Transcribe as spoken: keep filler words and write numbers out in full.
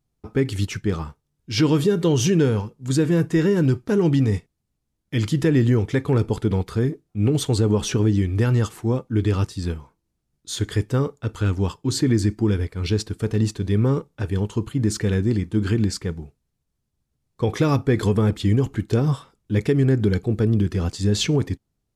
Peck vitupéra. « Je reviens dans une heure, vous avez intérêt à ne pas lambiner. » Elle quitta les lieux en claquant la porte d'entrée, non sans avoir surveillé une dernière fois le dératiseur. Ce crétin, après avoir haussé les épaules avec un geste fataliste des mains, avait entrepris d'escalader les degrés de l'escabeau. Quand Clara Peck revint à pied une heure plus tard, la camionnette de la compagnie de dératisation était